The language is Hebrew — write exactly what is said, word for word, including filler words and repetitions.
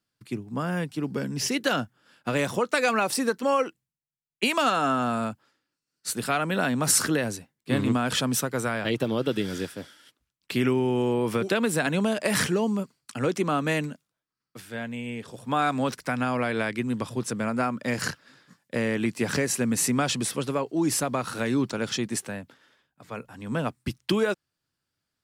כאילו, מה, כאילו, ניסית? הרי יכולת גם להפסיד אתמול עם ה... סליחה על המילה, עם הסכלה הזה, כן? עם איך שהמשחק הזה היה. היית מאוד עדין, אז יפה. כאילו, ויותר מזה, אני אומר, איך לא... אני לא הייתי מאמן, ואני חוכמה מאוד קטנה אולי להגיד מבחוץ לבן אדם, איך אה, להתייחס למשימה שבסופו של דבר הוא יישא באחריות על איך שהיא תסתיים. אבל אני אומר, הפיתוי הזה,